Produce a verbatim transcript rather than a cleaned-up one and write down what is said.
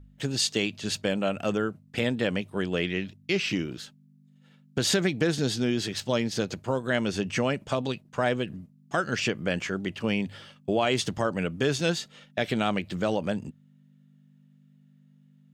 to the state to spend on other pandemic-related issues. Pacific Business News explains that the program is a joint public-private partnership venture between Hawaii's Department of Business, Economic Development,